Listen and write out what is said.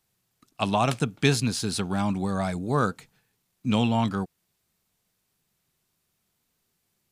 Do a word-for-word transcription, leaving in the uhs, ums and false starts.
a lot of the businesses around where I work no longer